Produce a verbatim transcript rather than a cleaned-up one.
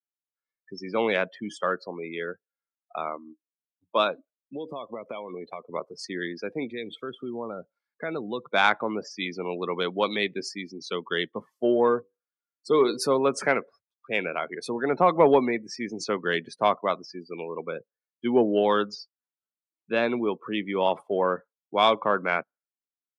because he's only had two starts on the year. Um, but we'll talk about that when we talk about the series. I think, James, first we want to kind of look back on the season a little bit. What made the season so great before? So, so let's kind of plan that out here. So we're going to talk about what made the season so great. Just talk about the season a little bit. Do awards. Then we'll preview all four wildcard matches.